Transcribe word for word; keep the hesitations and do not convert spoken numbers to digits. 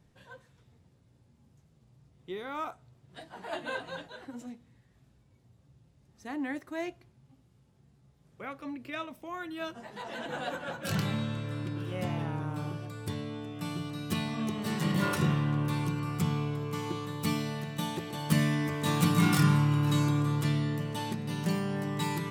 Yeah. I was like, is that an earthquake? Welcome to California. Yeah.